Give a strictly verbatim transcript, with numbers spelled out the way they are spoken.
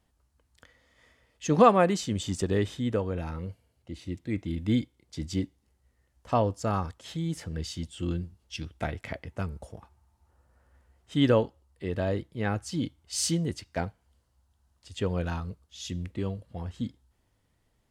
想看卖，你是毋是一个喜乐的人？其实对伫你一日透早起床的时阵，就大概会当看。喜乐会来迎接新的一天，这种的人心中欢喜。